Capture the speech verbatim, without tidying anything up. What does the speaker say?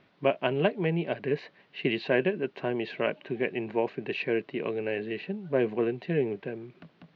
But unlike many others, she decided the time is ripe to get involved with the charity organisation by volunteering with them